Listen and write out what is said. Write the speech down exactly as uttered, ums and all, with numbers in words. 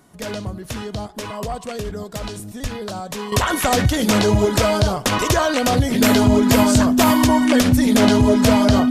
Girl, them on me favor. Me ma watch why you don't come still a do. Dancehall king of the whole Ghana. The girl them a lean of the whole Ghana. Star movement in the whole Ghana.